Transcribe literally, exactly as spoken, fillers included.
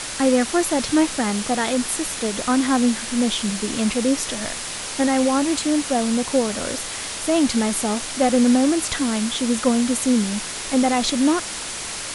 I therefore said to my friend that I insisted on having her permission to be introduced to her, and I wandered to and fro in the corridors, saying to myself that in a moment's time she was going to see me, and that I should not